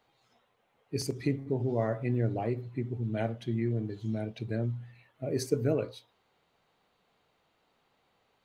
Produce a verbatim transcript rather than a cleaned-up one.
It's the people who are in your life, people who matter to you and that you matter to them. Uh, it's the village.